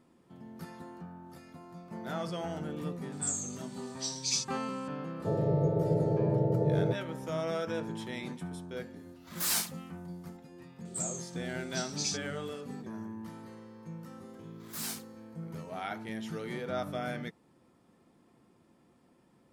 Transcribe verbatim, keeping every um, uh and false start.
And I was only looking out for number one. Yeah, I never thought I'd ever change perspective. I was staring down the barrel of a gun. Though I can't shrug it off, I am